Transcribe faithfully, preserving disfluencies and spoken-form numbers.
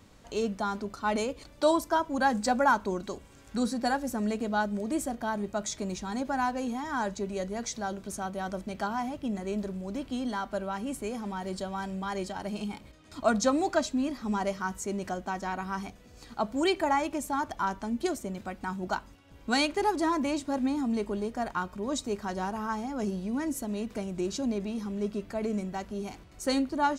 एक दांत उखाड़े तो उसका पूरा जबड़ा तोड़ दो। दूसरी तरफ इस हमले के बाद मोदी सरकार विपक्ष के निशाने पर आ गई है। आरजेडी अध्यक्ष लालू प्रसाद यादव ने कहा है कि नरेंद्र मोदी की लापरवाही से हमारे जवान मारे जा रहे हैं और जम्मू कश्मीर हमारे हाथ से निकलता जा रहा है। अब पूरी कड़ाई के साथ आतंकियों से निपटना होगा। वहीं एक तरफ जहां देश भर में हमले को लेकर आक्रोश देखा जा रहा है, वहीं यूएन समेत कई देशों ने भी हमले की कड़ी निंदा की है। संयुक्त राष्ट्र